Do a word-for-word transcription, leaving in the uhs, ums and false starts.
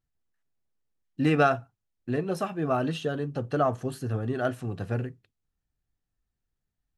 ليه بقى؟ لان صاحبي معلش يعني انت بتلعب في وسط ثمانين الف متفرج.